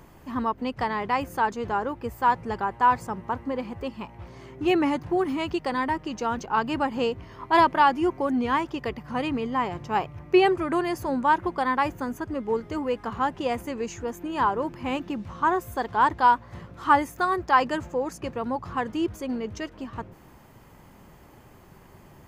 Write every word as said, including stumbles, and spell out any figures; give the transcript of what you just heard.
हम अपने कनाडाई साझेदारों के साथ लगातार संपर्क में रहते हैं। ये महत्वपूर्ण है कि कनाडा की जांच आगे बढ़े और अपराधियों को न्याय के कटघरे में लाया जाए। पीएम ट्रूडो ने सोमवार को कनाडाई संसद में बोलते हुए कहा कि ऐसे विश्वसनीय आरोप हैं कि भारत सरकार का खालिस्तान टाइगर फोर्स के प्रमुख हरदीप सिंह निज्जर की हत्या